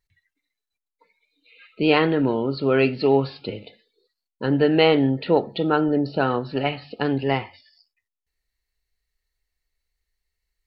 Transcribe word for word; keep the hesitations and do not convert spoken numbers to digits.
The animals were exhausted, and the men talked among themselves less and less.